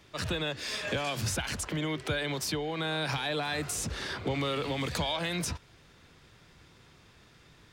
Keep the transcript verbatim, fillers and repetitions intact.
Nach den ja, sechzig Minuten Emotionen, Highlights, die wir, die wir hatten.